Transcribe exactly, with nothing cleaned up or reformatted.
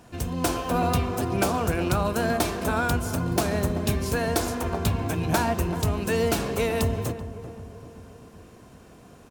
Ignoring all the consequences and hiding from the